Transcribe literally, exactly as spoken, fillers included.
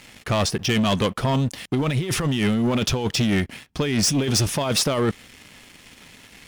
cast at gmail dot com. We want to hear from you and we want to talk to you. Please leave us a five-star review.